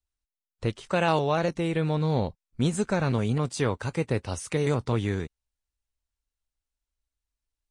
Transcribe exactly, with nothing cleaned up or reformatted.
敵から追われている者を、自らの命を懸けて助けよという。